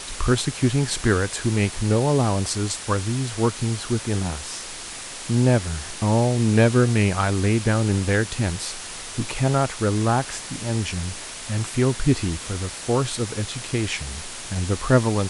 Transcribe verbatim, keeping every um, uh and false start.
persecuting spirits who make no allowances for these workings within us. Never, oh, never may I lay down in their tents who cannot relax the engine and feel pity for the force of education and the prevalent